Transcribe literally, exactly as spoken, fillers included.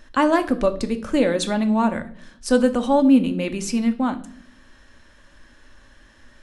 I like a book to be clear as running water, so that the whole meaning may be seen at once.